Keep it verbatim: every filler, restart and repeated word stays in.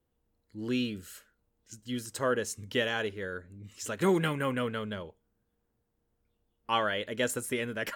leave. Just use the TARDIS and get out of here. And he's like, no, no, no, no, no, no. All right, I guess that's the end of that